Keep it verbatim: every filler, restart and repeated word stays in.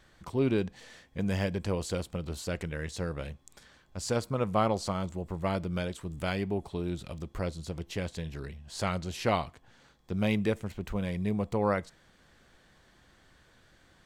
included in the head-to-toe assessment of the secondary survey. Assessment of vital signs will provide the medics with valuable clues of the presence of a chest injury. Signs of shock. The main difference between a pneumothorax